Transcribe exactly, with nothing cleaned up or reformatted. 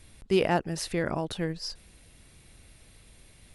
The atmosphere alters.